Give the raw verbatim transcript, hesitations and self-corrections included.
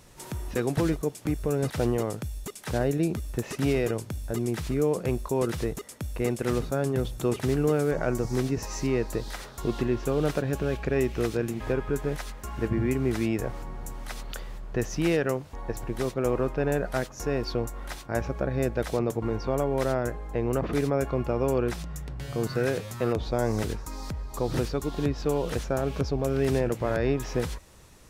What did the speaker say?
Según publicó People en español, Kylie Tessiero admitió en corte que entre los años dos mil nueve al dos mil diecisiete utilizó una tarjeta de crédito del intérprete de Vivir mi vida. Tessiero explicó que logró tener acceso a esa tarjeta cuando comenzó a laborar en una firma de contadores con sede en Los Ángeles. Confesó que utilizó esa alta suma de dinero para irse